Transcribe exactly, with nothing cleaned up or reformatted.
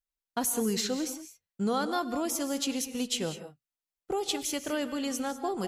Ослышалась, но она бросила через плечо. Впрочем, все трое были знакомы,